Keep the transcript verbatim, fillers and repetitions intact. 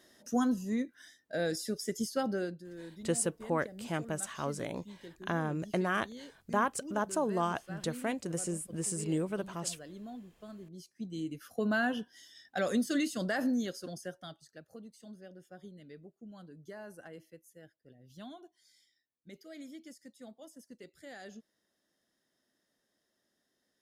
to support campus housing. Um, and that that's that's a lot different. This is this is new over the past. Alors, une solution d'avenir, selon certains, puisque la production de verre de farine émet beaucoup moins de gaz à effet de serre que la viande. Mais toi, Olivier, qu'est-ce que tu en penses? Est-ce que tu es prêt à ajouter